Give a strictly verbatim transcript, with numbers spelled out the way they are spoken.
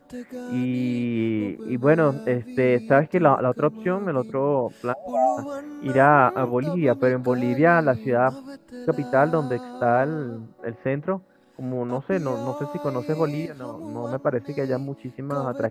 Y, y bueno, este, sabes que la, la otra opción, el otro plan, ir a, a Bolivia, pero en Bolivia, la ciudad capital donde está el, el centro, como no sé, no, no sé si conoces Bolivia, no, no me parece que haya muchísimas atracciones